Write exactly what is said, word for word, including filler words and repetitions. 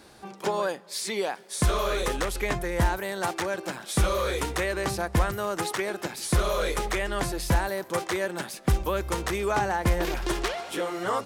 Poesía. Soy de los que te abren la puerta. Soy te besa cuando despiertas. Soy que no se sale por piernas. Voy contigo a la guerra. Yo no